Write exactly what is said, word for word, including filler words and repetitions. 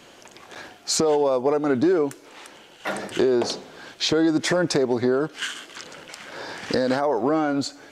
So uh, what I'm going to do is show you the turntable here and how it runs